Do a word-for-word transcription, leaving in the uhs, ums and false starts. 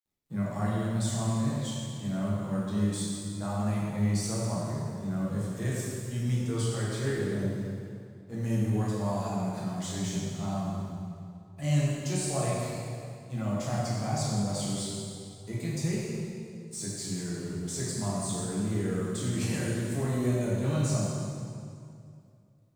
You know, are you in a strong niche? You know, or do you s- dominate a sub-market? You know, if if you meet those criteria, then it may be worthwhile having a conversation. Um, and just like, you know, attracting passive investors, it can take six years or six months or a year or two years before you end up doing something.